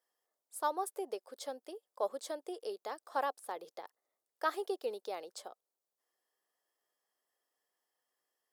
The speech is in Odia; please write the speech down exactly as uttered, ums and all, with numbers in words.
ସମସ୍ତେ ଦେଖୁଛନ୍ତି, କହୁଛନ୍ତି ଏଇଟା ଖରାପ ଶାଢ଼ୀଟା, କାହିଁକି କିଣିକି ଆଣିଛ?